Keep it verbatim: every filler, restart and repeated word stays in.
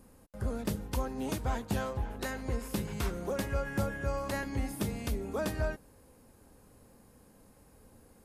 Good, Connie Bajo, let me see you. Oh, lo, lo, lo, let me see you. Oh, lo.